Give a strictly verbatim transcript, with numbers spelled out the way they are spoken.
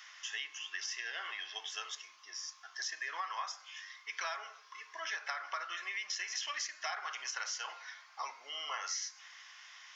feitos desse ano e os outros anos que, que antecederam a nós, e claro, e projetaram para dois mil e vinte e seis e solicitaram à administração algumas